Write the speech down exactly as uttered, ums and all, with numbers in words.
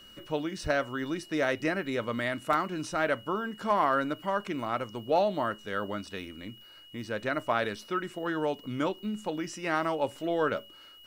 Police have released the identity of a man found inside a burned car in the parking lot of the Walmart there Wednesday evening. He's identified as thirty-four-year-old Milton Feliciano of Florida.